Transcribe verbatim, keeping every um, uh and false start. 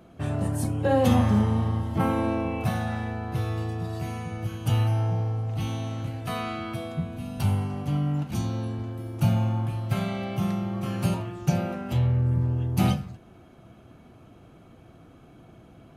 that's better.